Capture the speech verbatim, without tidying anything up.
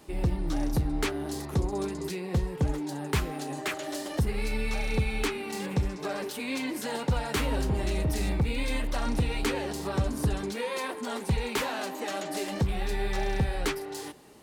День один открой дверь навек. Ты покинь заповедный ты мир, там, где едва заметно, где я, где нет.